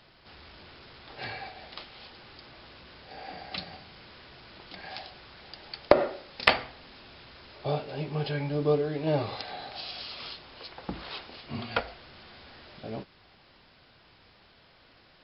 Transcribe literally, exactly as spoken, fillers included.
But there ain't much I can do about it right now. I don't